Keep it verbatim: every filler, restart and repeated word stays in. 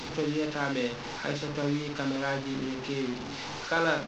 to yiyataɓe hayso tawi caméra ji ɗi kewi kala